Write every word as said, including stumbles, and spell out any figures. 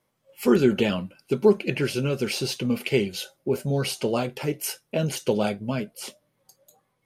Further down, the brook enters another system of caves, with more stalactites and stalagmites.